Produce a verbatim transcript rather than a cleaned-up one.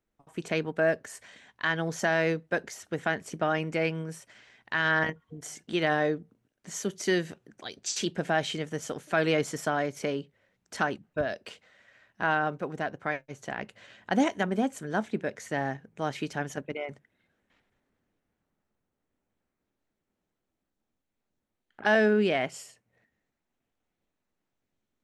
coffee table books, and also books with fancy bindings, and you know, the sort of like cheaper version of the sort of Folio Society type book, um, but without the price tag. And they, I mean, they had some lovely books there the last few times I've been in. Oh yes.